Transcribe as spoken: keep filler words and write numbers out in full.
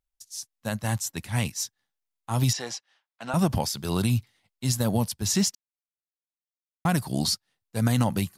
that that's the case. Avi says another possibility is that what's persisting in particles, they may not be